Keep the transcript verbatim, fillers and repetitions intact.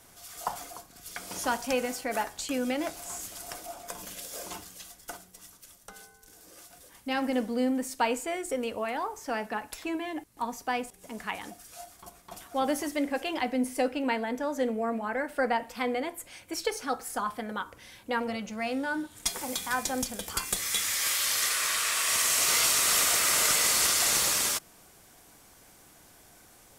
Saute this for about two minutes. Now I'm going to bloom the spices in the oil. So I've got cumin, allspice, and cayenne. While this has been cooking, I've been soaking my lentils in warm water for about ten minutes. This just helps soften them up. Now I'm going to drain them and add them to the pot.